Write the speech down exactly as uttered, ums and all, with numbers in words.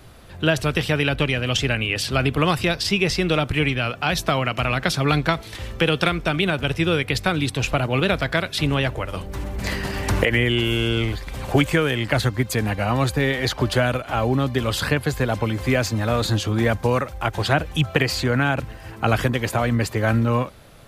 La estrategia dilatoria de los iraníes. La diplomacia sigue siendo la prioridad a esta hora para la Casa Blanca, pero Trump también ha advertido de que están listos para volver a atacar si no hay acuerdo. En el juicio del caso Kitchen acabamos de escuchar a uno de los jefes de la policía señalados en su día por acosar y presionar a la gente que estaba investigando